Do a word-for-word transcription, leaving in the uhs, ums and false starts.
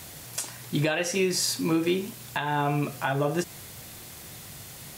You gotta see this movie. Um, I love this.